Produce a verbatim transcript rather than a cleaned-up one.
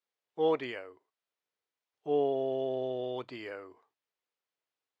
audio, audio.